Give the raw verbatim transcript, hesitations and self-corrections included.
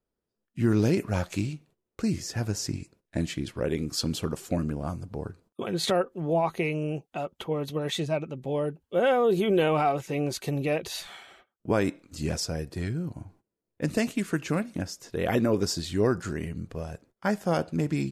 You're late, Rocky. Please have a seat. And she's writing some sort of formula on the board. I'm going to start walking up towards where she's at at the board. Well, you know how things can get. Why, yes, I do. And thank you for joining us today. I know this is your dream, but I thought maybe